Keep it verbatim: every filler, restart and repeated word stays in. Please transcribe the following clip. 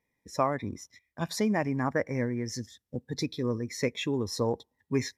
authorities. I've seen that in other areas of, of particularly sexual assault with